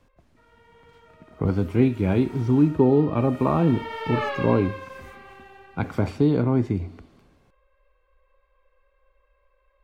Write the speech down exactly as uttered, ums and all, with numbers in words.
Roedd y dreigiau ddwy gôl ar y blaen wrth droi, ac felly yr oedd hi.